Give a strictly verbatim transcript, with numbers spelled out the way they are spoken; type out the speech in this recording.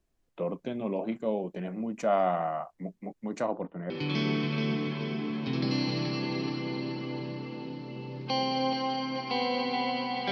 sector tecnológico tienes mucha, mu- mu- muchas oportunidades.